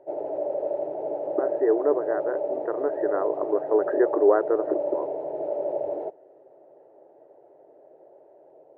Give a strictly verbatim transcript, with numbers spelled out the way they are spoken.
Va ser una vegada internacional amb la selecció croata de futbol.